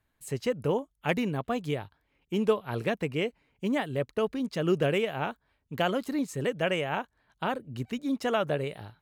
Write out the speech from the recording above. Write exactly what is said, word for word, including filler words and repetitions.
ᱥᱮᱪᱮᱫ ᱫᱚ ᱟᱹᱰᱤ ᱱᱟᱯᱟᱭ ᱜᱮᱭᱟ ᱾ ᱤᱧ ᱫᱚ ᱟᱞᱜᱟ ᱛᱮᱜᱮ ᱤᱧᱟᱹᱜ ᱞᱮᱯᱴᱚᱯ ᱤᱧ ᱪᱟᱹᱞᱩ ᱫᱟᱲᱮᱭᱟᱜᱼᱟ, ᱜᱟᱞᱚᱪ ᱨᱮᱧ ᱥᱮᱞᱮᱫ ᱫᱟᱲᱮᱭᱟᱜᱼᱟ ᱟᱨ ᱜᱤᱛᱤᱡ ᱤᱧ ᱪᱟᱞᱟᱣ ᱫᱟᱲᱮᱭᱟᱜᱼᱟ ᱾